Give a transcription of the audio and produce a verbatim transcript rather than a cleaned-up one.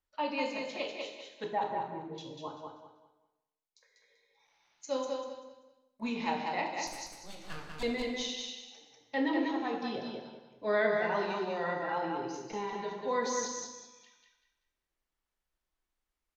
Ideas have changed, but that was the original one. So we have text, image, and then we have idea, or our value, or our values. And of course,